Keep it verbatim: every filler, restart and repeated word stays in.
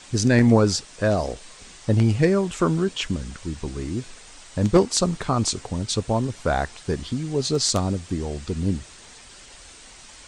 His name was El, and he hailed from Richmond, we believe, and built some consequence upon the fact that he was a son of the Old Dominion.